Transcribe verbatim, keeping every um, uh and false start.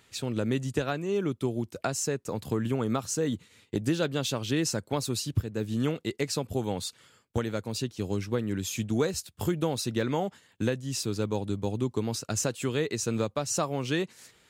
de la Méditerranée, l'autoroute A sept entre Lyon et Marseille est déjà bien chargée. Ça coince aussi près d'Avignon et Aix-en-Provence. Pour les vacanciers qui rejoignent le sud-ouest, prudence également. L'A dix aux abords de Bordeaux commence à saturer et ça ne va pas s'arranger.